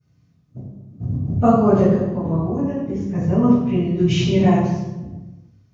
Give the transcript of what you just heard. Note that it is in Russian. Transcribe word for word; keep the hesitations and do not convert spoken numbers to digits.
Погода как погода, ты сказала в предыдущий раз.